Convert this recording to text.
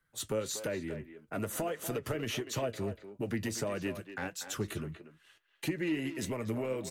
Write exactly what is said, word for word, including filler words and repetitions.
Spurs Stadium, and the fight for the Premiership title will be decided at Twickenham. Q B E is one of the world's